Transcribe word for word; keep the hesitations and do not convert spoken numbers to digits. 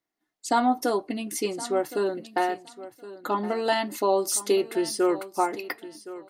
Some of the opening scenes were filmed at Cumberland Falls State Resort Park.